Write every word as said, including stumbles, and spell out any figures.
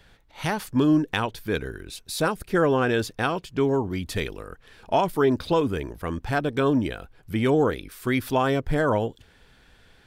Half Moon Outfitters, South Carolina's outdoor retailer, offering clothing from Patagonia, Vuori, Free Fly Apparel,